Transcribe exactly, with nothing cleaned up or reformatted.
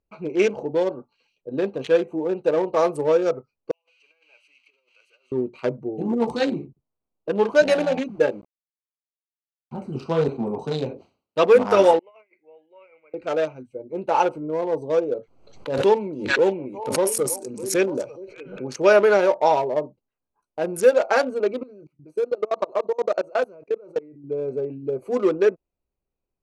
إيه الخضار اللي أنت شايفه أنت لو أنت عيل صغير تقعد تنقنق فيه كده وتقزقزه وتحبه؟ الملوخية. الملوخية جميلة ياه! جدًا. هات لي شوية ملوخية طب أنت مع س والله والله وما عليك عليَّ حلفان، أنت عارف إن وأنا صغير كانت أمي أمي تفصص البسلة وشوية منها يقعوا على الأرض، أنزل أنزل أجيب البسلة اللي وقعت على الأرض وأقعد أقزقزها كده زي ال زي الفول واللب.